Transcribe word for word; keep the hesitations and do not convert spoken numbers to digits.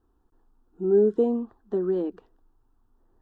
Moving the rig.